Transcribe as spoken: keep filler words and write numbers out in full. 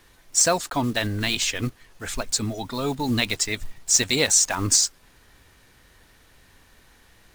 Self-condemnation reflects a more global, negative, severe stance